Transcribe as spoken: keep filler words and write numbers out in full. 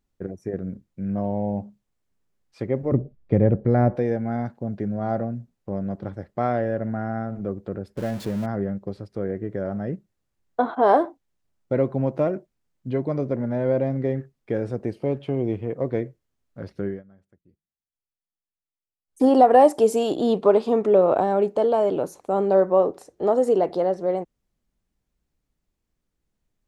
Es decir, no, sé que por querer plata y demás continuaron con otras de Spider-Man, Doctor Strange y demás, habían cosas todavía que quedaban ahí. Ajá. Pero como tal, yo cuando terminé de ver Endgame quedé satisfecho y dije, ok, estoy bien hasta aquí. Sí, la verdad es que sí. Y por ejemplo, ahorita la de los Thunderbolts, no sé si la quieras ver en...